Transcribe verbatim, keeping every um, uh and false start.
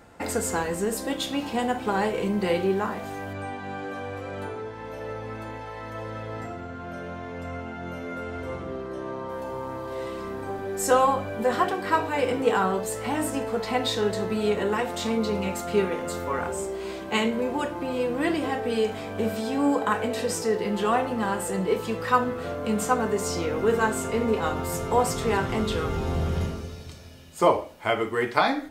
Exercises which we can apply in daily life. So the Hato Kapai in the Alps has the potential to be a life-changing experience for us. And we would be really happy if you are interested in joining us and if you come in summer this year with us in the Alps, Austria and Germany. So, have a great time.